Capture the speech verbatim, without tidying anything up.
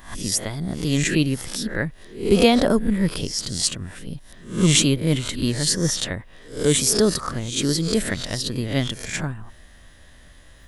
These then, at the entreaty of the keeper, began to open her case to Mister Murphy, whom she admitted to be her solicitor, though she still declared she was indifferent as to the event of the trial.